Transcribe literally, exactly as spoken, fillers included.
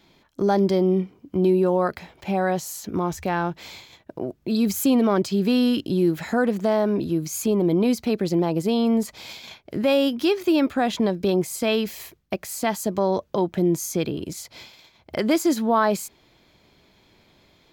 London, New York, Paris, Moscow. You've seen them on T V, you've heard of them, you've seen them in newspapers and magazines. They give the impression of being safe, accessible, open cities. This is why